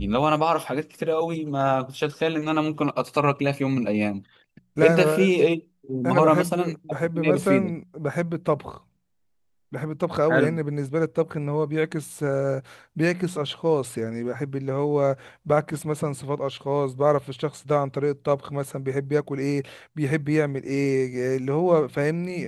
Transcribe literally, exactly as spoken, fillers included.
اللي هو انا بعرف حاجات كتير قوي ما كنتش اتخيل ان انا ممكن اتطرق لها في يوم من الايام. لا انت في انا ايه انا مهارة مثلا بحب حابب بحب ان هي مثلا بتفيدك؟ بحب الطبخ. بحب الطبخ قوي، حلو. لان بالنسبه لي الطبخ ان هو بيعكس آه، بيعكس اشخاص. يعني بحب اللي هو بعكس مثلا صفات اشخاص، بعرف الشخص ده عن طريق الطبخ مثلا بيحب ياكل ايه، بيحب يعمل ايه، اللي هو فاهمني.